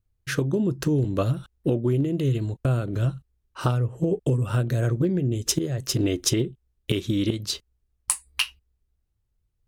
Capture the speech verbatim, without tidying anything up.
Omumaisho g'omutumba ogwine endeere mukaaga hariho oruhagara rw'eminekye ya kinekye ehiire gye.